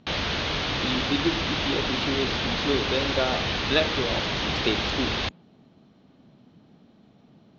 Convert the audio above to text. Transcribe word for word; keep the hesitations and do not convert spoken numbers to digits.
The biggest E T F issuers include Vanguard, BlackRock, and State Street.